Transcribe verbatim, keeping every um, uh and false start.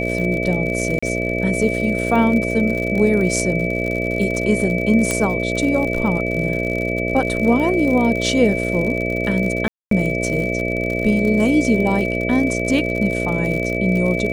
through dances, as if you found them wearisome. It is an insult to your partner. But while you are cheerful and animated, be ladylike and dignified in your